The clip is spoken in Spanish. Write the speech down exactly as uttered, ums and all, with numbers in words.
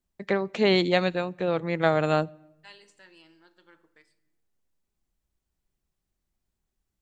Creo que ya me tengo que dormir, la verdad. Dale, está bien, no te preocupes.